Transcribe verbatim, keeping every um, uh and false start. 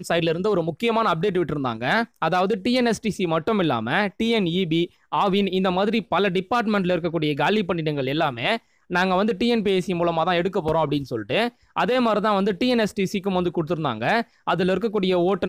சைட்ல இருந்து ஒரு முக்கியமான அப்டேட் விட்டுருந்தாங்க. அதாவது டிஎன்எஸ்டிசி மட்டும் இல்லாம டிஎன்இபி, ஆவின் இந்த மாதிரி பல டிபார்ட்மெண்ட்ல இருக்கக்கூடிய காலி பணியிடங்கள் எல்லாமே நாங்கள் வந்து டிஎன்பிஎஸ்சி மூலமாக தான் எடுக்க போகிறோம் அப்படின்னு சொல்லிட்டு அதே மாதிரி தான் வந்து டிஎன்எஸ்டிசிக்கும் வந்து கொடுத்துருந்தாங்க. அதில் இருக்கக்கூடிய ஓட்டுநர்